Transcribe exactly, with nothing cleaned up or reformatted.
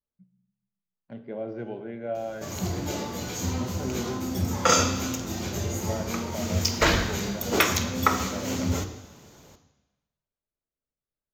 El que vas de bodega en bodega, muchas veces en los bares pagas por bodega, no por cada trago.